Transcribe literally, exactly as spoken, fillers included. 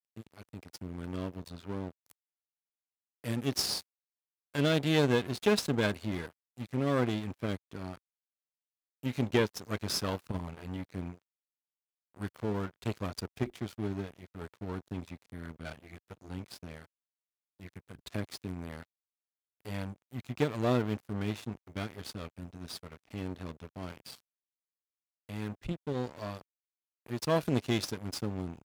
I think in some of my novels as well. And it's an idea that is just about here. You can already, in fact, uh, you can get like a cell phone and you can record, take lots of pictures with it. You can record things you care about. You can put links there. You can put text in there. And you could get a lot of information about yourself into this sort of handheld device. And people, uh, it's often the case that when someone